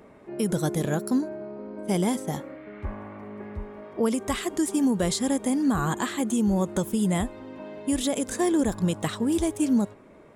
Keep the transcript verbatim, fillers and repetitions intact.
اضغط الرقم ثلاثة. وللتحدث مباشرة مع أحد موظفينا يرجى إدخال رقم التحويلة المطلوب.